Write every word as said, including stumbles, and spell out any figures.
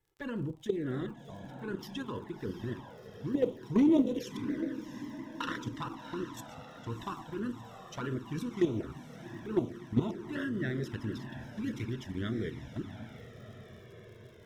특별한 목적이나 특별한 주제가 없기 때문에 눈에 보이는 대로 시켜요. 아 좋다, 좋다, 좋다. 그러면 촬영을 계속 이어가요. 그러면 막대한 양의 사진을 찍혀요. 이게 되게 중요한 거예요.